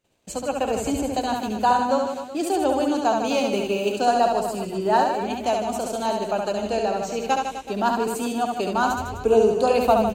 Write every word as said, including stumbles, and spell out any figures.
Nosotros que recién se están afincando, y eso es lo bueno también de que esto da la posibilidad en esta hermosa zona del departamento de La Valleja, que más vecinos, que más productores familiares